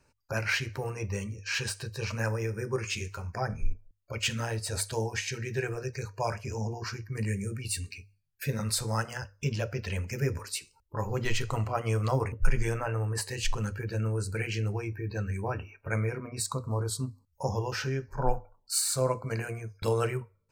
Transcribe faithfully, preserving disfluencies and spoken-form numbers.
Перший повний день шеститижневої виборчої кампанії починається з того, що лідери великих партій оголошують мільйонні обіцянки, фінансування і для підтримки виборців. Проводячи кампанію в Наурі, регіональному містечку на південному узбережжі Нової Південної Валії, прем'єр-міністр Скотт Моррисон оголошує про сорок мільйонів доларів